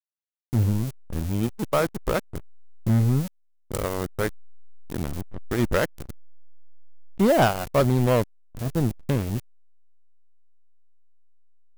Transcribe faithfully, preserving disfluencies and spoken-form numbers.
Mm-hmm. And he usually buys you breakfast. Mm-hmm. So it's like, you know, a free breakfast. Yeah, I mean, well, nothing changed.